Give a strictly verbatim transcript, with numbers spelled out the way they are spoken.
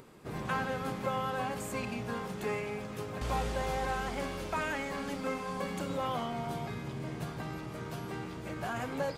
I never thought I'd see the day. I thought that I had finally moved along, and I had let